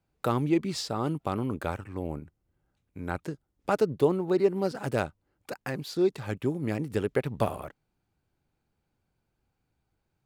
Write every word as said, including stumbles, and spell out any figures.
کامیٲبی سان پنن گرٕ لون نتہٕ پتہٕ دۄن ؤرین منز ادا تہٕ امہ سۭتۍ ہٹیوو میانہ دلہ پیٹھٕ بار۔